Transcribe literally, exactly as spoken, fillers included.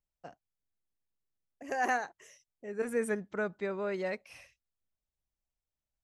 Ese sí es el propio Boyac.